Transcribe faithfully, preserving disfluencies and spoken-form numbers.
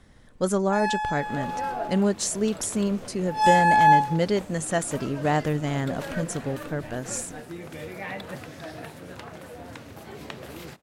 was a large apartment in which sleep seemed to have been an admitted necessity rather than a principal purpose.